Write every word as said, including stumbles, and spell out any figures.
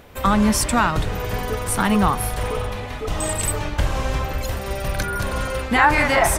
Anya Stroud, signing off. Now hear this.